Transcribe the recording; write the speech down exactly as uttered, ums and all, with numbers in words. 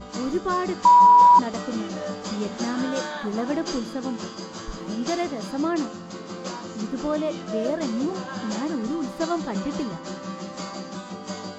ഒരുപാട് നടക്കുന്ന വിയറ്റ്നാമിലെ വിളവെടുപ്പ് ഉത്സവം ഭയങ്കര രസമാണ്. ഇതുപോലെ വേറെങ്ങും ഞാൻ ഒരു ഉത്സവം കണ്ടിട്ടില്ല.